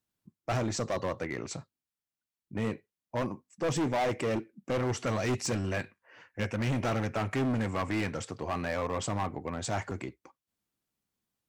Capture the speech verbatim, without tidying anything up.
vähän yli sata tuhatta kilsaa. Niin on tosi vaikea perustella itselleen, että mihin tarvitaan kymmenen viisitoista tuhatta euroa samankokoinen sähkökippa.